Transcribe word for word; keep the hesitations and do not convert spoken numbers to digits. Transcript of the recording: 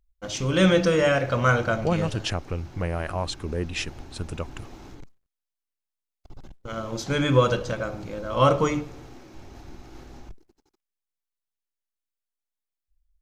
शोले में तो यार कमाल काम किया। Why not a chaplain, may I ask your ladyship? said the doctor. हाँ, उसमें भी बहुत अच्छा काम किया था। और कोई?